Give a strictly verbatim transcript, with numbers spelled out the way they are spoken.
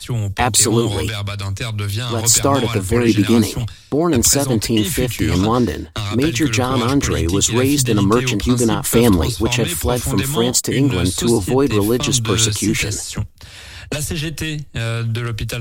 Absolutely. Let's start at the very beginning. Born in seventeen fifty in London, Major John André was raised in a merchant Huguenot family which had fled from France to England to avoid religious persecution.